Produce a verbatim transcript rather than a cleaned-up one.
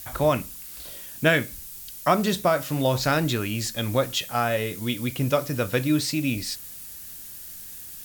back on. Now, I'm just back from Los Angeles, in which I we, we conducted a video series